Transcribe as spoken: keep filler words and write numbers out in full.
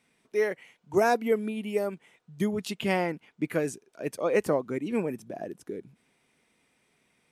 there, grab your medium, do what you can, because it's it's all good. Even when it's bad, it's good.